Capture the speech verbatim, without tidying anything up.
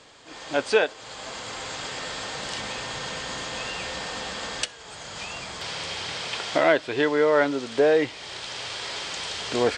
That's it. Alright, so here we are, end of the day. Door's